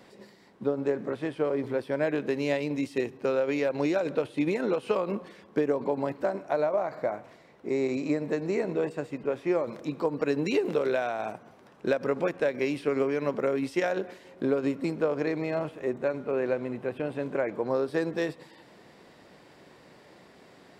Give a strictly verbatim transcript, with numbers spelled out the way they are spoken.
donde el proceso inflacionario tenía índices todavía muy altos, si bien lo son, pero como están a la baja, eh, y entendiendo esa situación y comprendiendo la, la propuesta que hizo el gobierno provincial, los distintos gremios, eh, tanto de la administración central como docentes,